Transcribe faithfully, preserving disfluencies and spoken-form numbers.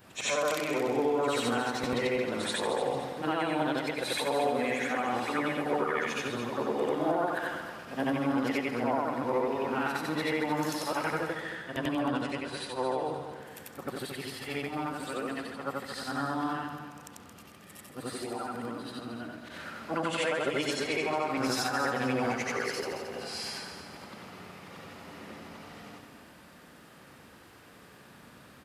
Chucky rewards for not intimidating the scroll. Now you want to get the scroll measured on three quarters to the gold mark. And then you want to get the mark and roll the masking tape on the side of it. And then you want to get the scroll, put this piece of tape on so it gets the perfect center line. Let's see what happens in a minute. Once you get the piece of tape on in the center, then you want to trace it like this.